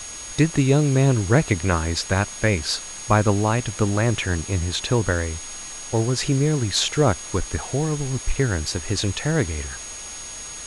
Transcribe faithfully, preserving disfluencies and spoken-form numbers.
Did the young man recognize that face by the light of the lantern in his tilbury, or was he merely struck with the horrible appearance of his interrogator?